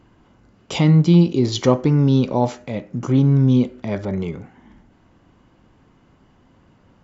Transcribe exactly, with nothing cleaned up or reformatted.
Candy is dropping me off at Greenmead Avenue